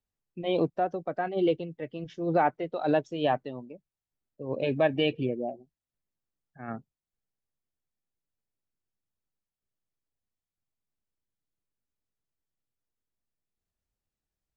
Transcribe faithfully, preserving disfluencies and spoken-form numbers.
नहीं, उतना तो पता नहीं, लेकिन ट्रेकिंग शूज आते तो अलग से ही आते होंगे, तो एक बार देख लिया जाएगा। हाँ।